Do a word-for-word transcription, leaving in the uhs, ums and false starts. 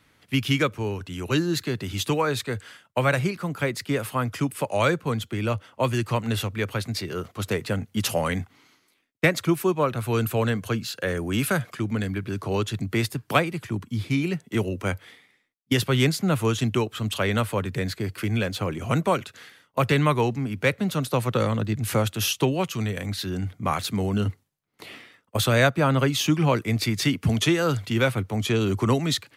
Vi kigger på det juridiske, det historiske, og hvad der helt konkret sker fra en klub for øje på en spiller, og vedkommende så bliver præsenteret på stadion i trøjen. Dansk klubfodbold har fået en fornem pris af UEFA. Klubben er nemlig blevet kåret til den bedste breddeklub i hele Europa. Jesper Jensen har fået sin dåb som træner for det danske kvindelandshold i håndbold, og Denmark Open i badminton står for døren, og det er den første store turnering siden marts måned. Og så er Bjarne Riis cykelhold N T T punkteret. De er i hvert fald punkteret økonomisk.